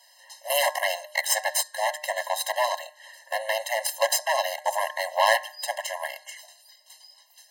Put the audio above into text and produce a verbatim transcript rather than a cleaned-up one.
Neoprene exhibits good chemical stability and maintains flexibility over a wide temperature range.